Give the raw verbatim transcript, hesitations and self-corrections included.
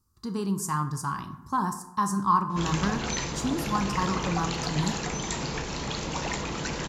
Debating sound design. Plus, as an Audible member, choose one title per month to meet